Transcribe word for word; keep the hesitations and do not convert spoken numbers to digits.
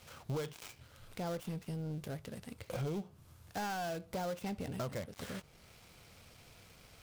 which... Gower Champion directed, I think. Who? Uh, Gower Champion. I okay.